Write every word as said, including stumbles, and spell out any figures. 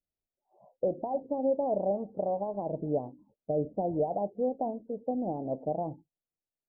Epaltza bera horren froga garbia, eta esaldia batzuetan zuzenean okerra.